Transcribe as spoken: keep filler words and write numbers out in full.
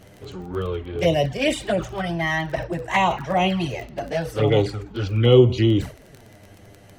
That's really good. An additional twenty-nine, but without draining it. But those okay, so there's no juice.